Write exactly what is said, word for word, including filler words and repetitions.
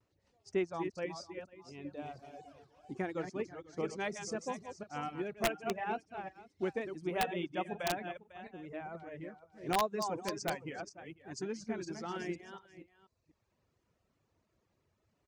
stays on place, and uh, you kind of go to sleep. So it's nice and simple. Um, the other products we have with it is we have a duffel bag that we have right here, and all this will fit inside here. And so this is kind of designed